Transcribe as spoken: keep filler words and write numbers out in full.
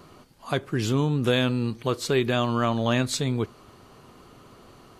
I presume then, let's say down around Lansing, which